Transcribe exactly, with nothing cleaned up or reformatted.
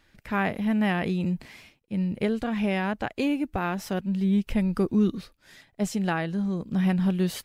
Kai, han er en, en ældre herre, der ikke bare sådan lige kan gå ud af sin lejlighed, når han har lyst